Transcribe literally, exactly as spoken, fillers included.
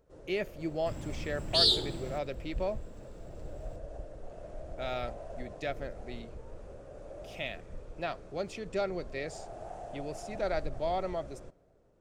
if you want to share parts of it with other people, uh, you definitely can. Now, once you're done with this, you will see that at the bottom of the